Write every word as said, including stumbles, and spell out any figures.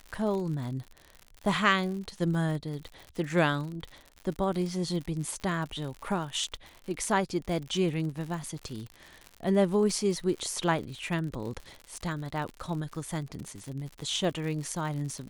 coalmen, the hanged, the murdered, the drowned, the bodies that had been stabbed or crushed, excited their jeering vivacity, and their voices, which slightly trembled, stammered out comical sentences amid the shuddering silence of